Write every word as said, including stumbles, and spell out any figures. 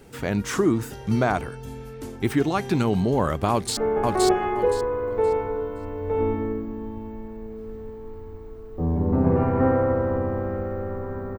and truth matter. If you'd like to know more about, about